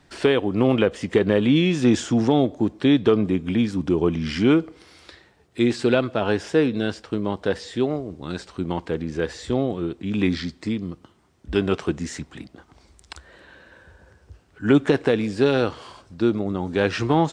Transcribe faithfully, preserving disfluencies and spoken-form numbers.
faire au nom de la psychanalyse et souvent aux côtés d'hommes d'église ou de religieux. Et cela me paraissait une instrumentation ou instrumentalisation euh, illégitime de notre discipline. Le catalyseur de mon engagement,